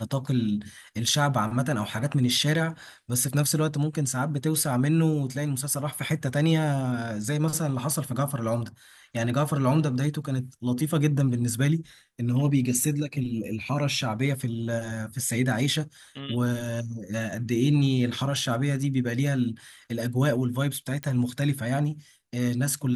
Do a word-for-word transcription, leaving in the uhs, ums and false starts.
نطاق ال- الشعب عامة أو حاجات من الشارع. بس في نفس الوقت ممكن ساعات بتوسع منه وتلاقي المسلسل راح في حتة تانية، زي مثلا اللي حصل في جعفر العمدة. يعني جعفر العمدة بدايته كانت لطيفة جدا بالنسبة لي، إن هو بيجسد لك ال- الحارة الشعبية في ال- في السيدة عائشة، مم. وقد إيه إن الحارة الشعبية دي بيبقى ليها ال- الأجواء والفايبس بتاعتها المختلفة يعني. آه، الناس كلها